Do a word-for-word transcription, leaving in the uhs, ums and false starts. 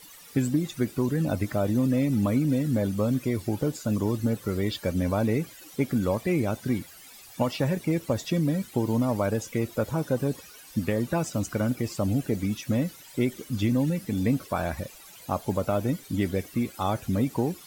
इस बीच विक्टोरियन अधिकारियों ने मई में मेलबर्न के होटल संगरोध में प्रवेश करने वाले एक लौटे यात्री और शहर के पश्चिम में कोरोना वायरस के तथाकथित डेल्टा संस्करण के समूह के बीच में एक जीनोमिक लिंक पाया है। आपको बता दें, ये व्यक्ति आठ मई को